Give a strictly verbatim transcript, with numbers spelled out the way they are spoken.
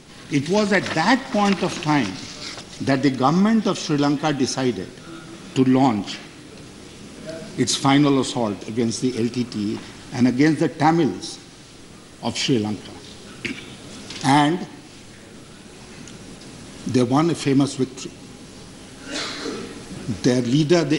It was at that point of time that the government of Sri Lanka decided to launch its final assault against the L T T E and against the Tamils of Sri Lanka. And they won a famous victory. Their leader, the